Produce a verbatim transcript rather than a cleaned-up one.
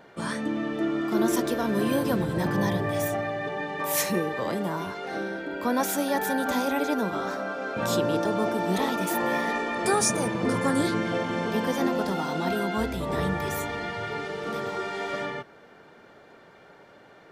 この先は無遊魚もいなくなるんです。すごいな。この水圧に耐えられるのは君と僕ぐらいですね。どうしてここに？陸でのことはあまり覚えていないんです。